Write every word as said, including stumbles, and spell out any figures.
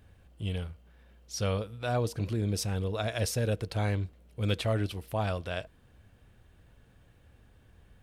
you know. So that was completely mishandled. I, I said at the time when the charges were filed that